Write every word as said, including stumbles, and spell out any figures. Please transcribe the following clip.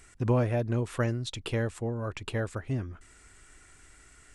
The boy had no friends to care for or to care for him.